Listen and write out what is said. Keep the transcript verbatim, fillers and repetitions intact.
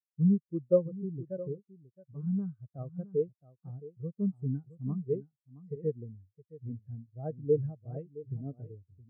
ᱩᱱᱤ ᱯᱚᱫᱽᱫᱟᱵᱚᱛᱤ ᱞᱮᱠᱟᱛᱮ ᱵᱟᱦᱟᱱᱟ ᱦᱟᱛᱟᱣ ᱠᱟᱛᱮ ᱟᱨ ᱨᱚᱛᱚᱱ ᱥᱮᱱᱟᱜ ᱥᱟᱢᱟᱝ ᱨᱮ ᱥᱮᱴᱮᱨ ᱞᱮᱱᱟᱭ, ᱢᱮᱱᱠᱷᱟᱱ ᱨᱟᱡᱽ ᱞᱮᱞᱦᱟ ᱵᱟᱭ ᱵᱮᱱᱟᱣ ᱫᱟᱲᱮᱭᱟᱫᱮᱭᱟ।